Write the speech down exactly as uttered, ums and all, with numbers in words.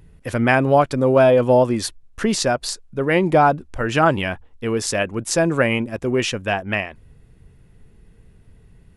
If a man walked in the way of all these precepts, the rain god Parjanya, it was said, would send rain at the wish of that man.